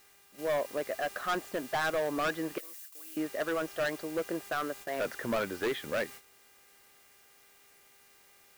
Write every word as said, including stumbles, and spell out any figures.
well, like a, a constant battle, margins getting squeezed, everyone's starting to look and sound the same. That's commoditization, right?